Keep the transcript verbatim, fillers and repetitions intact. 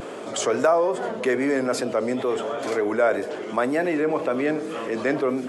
soldados que viven en asentamientos irregulares. Mañana iremos también dentro